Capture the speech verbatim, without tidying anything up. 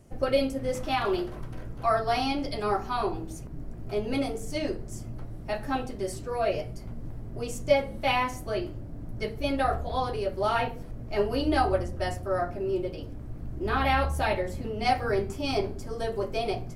put into this county, our land and our homes, and men in suits have come to destroy it. We steadfastly defend our quality of life, and we know what is best for our community, not outsiders who never intend to live within it.